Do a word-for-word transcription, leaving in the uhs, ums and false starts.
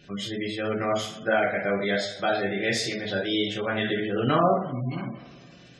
doncs, divisió d'honors de categories base, diguéssim, és a dir, juvenil divisió d'honor,